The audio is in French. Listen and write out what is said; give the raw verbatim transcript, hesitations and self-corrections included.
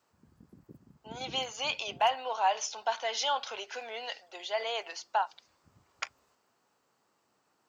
Nivezé et Balmoral sont partagés entre les communes de Jalhay et de Spa.